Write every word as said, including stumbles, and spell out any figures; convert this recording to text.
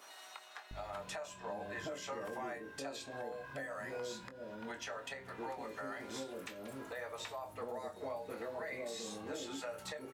uh, test roll. These are certified test roll bearings, which are tapered roller bearings. They have a stop to rock weld at a race. This is a tip